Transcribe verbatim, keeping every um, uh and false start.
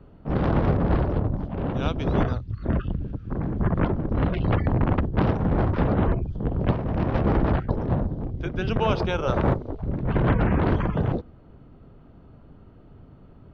يا بفينا. Den som bara skarrar.